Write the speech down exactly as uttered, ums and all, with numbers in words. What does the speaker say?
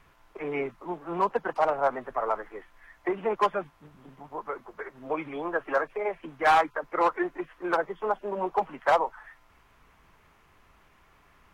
eh, no te preparas realmente para la vejez. Te dicen cosas muy lindas, y la vejez y ya, y tal, pero es, es, la vejez es un asunto muy complicado.